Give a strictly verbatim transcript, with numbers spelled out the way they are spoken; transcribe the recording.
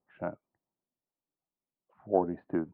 percent for forty students.